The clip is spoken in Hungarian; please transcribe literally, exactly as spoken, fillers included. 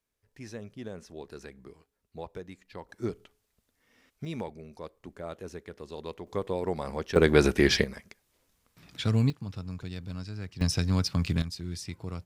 tizenkilenc volt ezekből, ma pedig csak öt. Mi magunk adtuk át ezeket az adatokat a román hadsereg vezetésének. És arról mit mondhatunk, hogy ebben az ezerkilencszáznyolcvankilenc őszi